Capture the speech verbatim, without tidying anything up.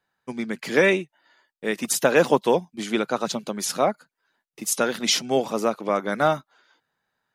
ממקרי, תצטרך אותו בשביל לקחת שם את המשחק, תצטרך לשמור חזק בהגנה,